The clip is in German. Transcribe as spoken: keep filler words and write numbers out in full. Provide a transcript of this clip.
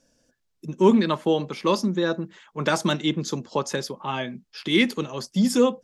in irgendeiner Form beschlossen werden und dass man eben zum Prozessualen steht. Und aus dieser